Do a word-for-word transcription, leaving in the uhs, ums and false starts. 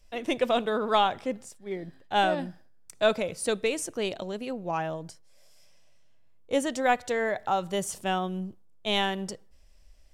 I think of Under a Rock. It's weird. Um, yeah. Okay, so basically, Olivia Wilde is a director of this film, and